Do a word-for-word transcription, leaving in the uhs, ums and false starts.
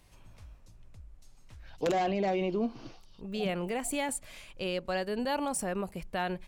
Hola Daniela, ¿bien y tú? Bien, gracias eh, por atendernos. Sabemos que están